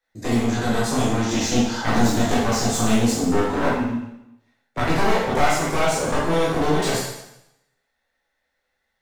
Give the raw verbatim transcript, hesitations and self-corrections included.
Ty můžete být co nejdůležitější a ten zbytek vlastně co nejvíc odblokovat. Pak je tady otázka, která se opakuje velmi často.